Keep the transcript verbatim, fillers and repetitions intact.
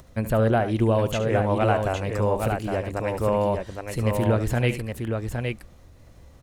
Zaudela hiru ahots egongo gala eta nahiko frikiak eta nahiko zinefiloak izanik, zinefiloak izanik